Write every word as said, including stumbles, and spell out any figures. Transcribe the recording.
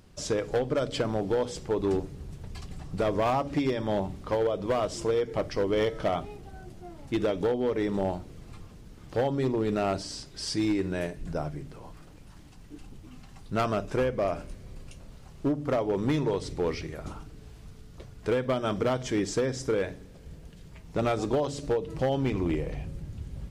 se obraćamo Gospodu, da vapijemo kao ova dva slepa čoveka i da govorimo: pomiluj nas, sine Davidov. Nama treba upravo milost Božja. Treba nam, braćo i sestre, da nas Gospod pomiluje,